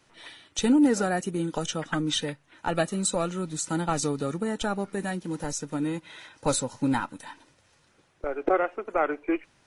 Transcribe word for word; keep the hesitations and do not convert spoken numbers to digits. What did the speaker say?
چه نوع نظارتی به این قاچاق‌ها میشه؟ البته این سوال رو دوستان غذا و دارو باید جواب بدن که متاسفانه پاسخگو نبودن. بله، در اساس بررسی